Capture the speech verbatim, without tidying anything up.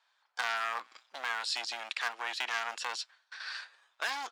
uh, Mara sees you and kind of waves you down and says, "Well,